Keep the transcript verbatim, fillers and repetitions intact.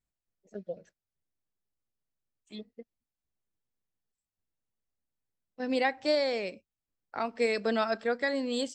Eso pienso. Sí. Pues mira que, aunque, bueno, creo que al inicio